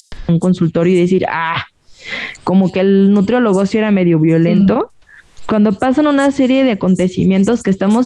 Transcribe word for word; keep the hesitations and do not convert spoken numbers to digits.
un consultorio y decir, ah, como que el nutriólogo sí era medio violento. Uh-huh. Cuando pasan una serie de acontecimientos que estamos